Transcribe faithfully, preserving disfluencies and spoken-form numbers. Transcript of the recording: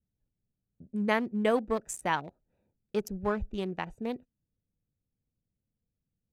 none, no books sell. It's worth the investment.